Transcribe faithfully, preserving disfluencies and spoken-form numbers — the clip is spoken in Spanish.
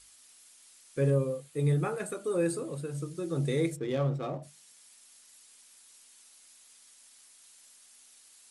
Pero en el manga está todo eso, o sea, está todo el contexto ya avanzado.